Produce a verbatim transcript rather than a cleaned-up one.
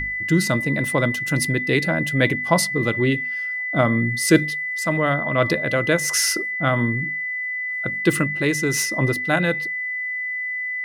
do something and for them to transmit data and to make it possible that we um, sit somewhere on our de- at our desks um, at different places on this planet